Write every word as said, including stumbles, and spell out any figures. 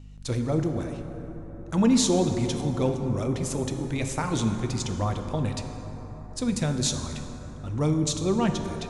So he rode away. And when he saw the beautiful golden road, he thought it would be a thousand pities to ride upon it. So he turned aside, and rode to the right of it.